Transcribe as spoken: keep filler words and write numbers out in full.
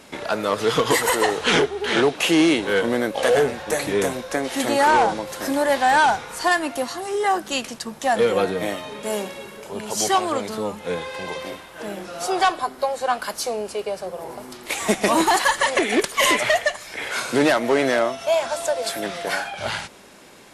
안 나오세요? 그 로키 네. 보면은 땡땡땡땡 드디어 그 노래가요 사람이 이렇게 활력이 이렇게 돋게 한대요. 네 맞아요. 네. 네. 네. 뭐 시험으로도 네, 본 것 같아요. 네. 심장 박동수랑 같이 움직여서 그런가? 눈이 안 보이네요. 네 헛소리. 저녁 때.